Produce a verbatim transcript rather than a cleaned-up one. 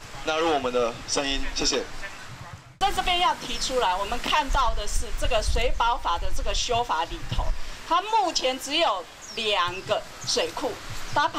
纳入我们的声音，谢谢。在这边要提出来，我们看到的是这个水保法的这个修法里头，它目前只有两个水库，它